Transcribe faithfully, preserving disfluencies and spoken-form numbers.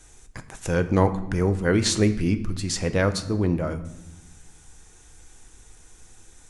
At the third knock, Bill, very sleepy, put his head out of the window.